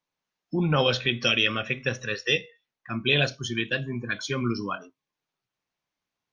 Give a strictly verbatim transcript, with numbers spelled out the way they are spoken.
Un nou escriptori amb efectes tres D que amplia les possibilitats d'interacció amb l'usuari.